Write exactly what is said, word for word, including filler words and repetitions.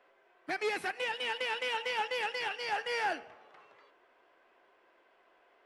Let me hear some kneel, kneel, kneel, kneel, kneel, kneel, kneel, kneel, kneel.